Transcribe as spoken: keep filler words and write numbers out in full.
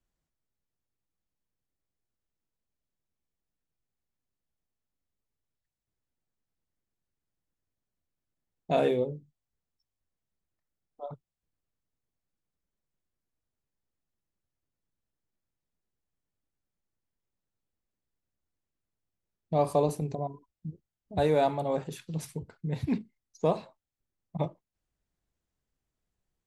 ايوه. اه خلاص انت مع... ايوه يا عم انا وحش خلاص فك مني صح. آه.